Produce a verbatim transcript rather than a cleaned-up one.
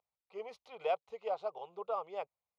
chemistry lab থেকে আসা গন্ধটা আমি এক